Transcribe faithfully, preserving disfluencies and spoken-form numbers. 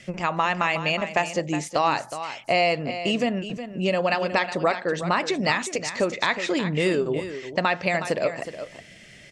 how my mind manifested these thoughts. And even, even, you know, when I went back to Rutgers, my gymnastics coach actually knew that my parents had